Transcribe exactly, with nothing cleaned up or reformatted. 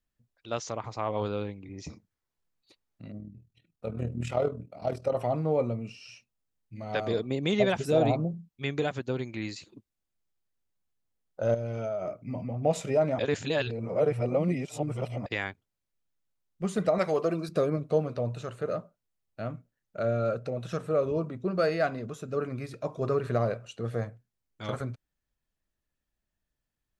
لا الصراحة صعب أوي الدوري الإنجليزي. مم. طب مش عارف، عايز تعرف عنه ولا مش طب ما مي- مين اللي عايز بيلعب في تسأل الدوري؟ عنه؟ مين بيلعب في الدوري الإنجليزي؟ آه م- م- مصر يعني. عرف لعب لو عارف اللوني يرسم في فتح. يعني. بص انت عندك، هو الدوري الانجليزي تقريبا مكون من تمنتاشر فرقه. تمام. آه ال تمنتاشر فرقه دول بيكونوا بقى ايه يعني. بص الدوري الانجليزي اقوى دوري في العالم، مش تبقى فاهم. مش اه. عارف انت.